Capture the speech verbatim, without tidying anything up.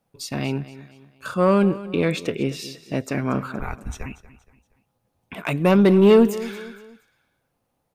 zijn. Gewoon eerste is het er mogen laten zijn. Ja, ik ben benieuwd